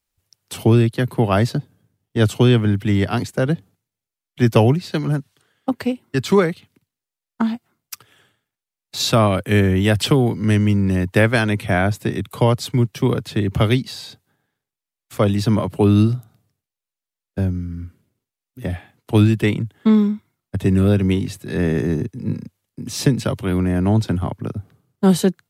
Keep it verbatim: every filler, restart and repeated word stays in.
troede ikke, jeg kunne rejse. Jeg troede, jeg ville blive angst af det. Blive dårlig, simpelthen. Okay. Jeg turde ikke. Nej. Så øh, jeg tog med min øh, daværende kæreste et kort smuttur til Paris, for ligesom at bryde, øhm, ja, bryde ideen. Mm. Og det er noget af det mest øh, sindsoprivende, jeg nogensinde har oplevet. Nå, så